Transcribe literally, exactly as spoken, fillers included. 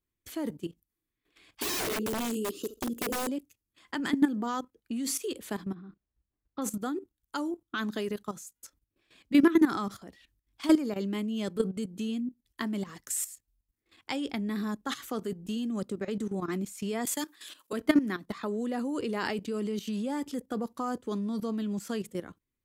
فردي. هل الرواية حقيقية كذلك أم أن البعض يسيء فهمها قصداً أو عن غير قصد؟ بمعنى آخر، هل العلمانية ضد الدين أم العكس؟ أي أنها تحفظ الدين وتبعده عن السياسة وتمنع تحوله إلى أيديولوجيات للطبقات والنظم المسيطرة.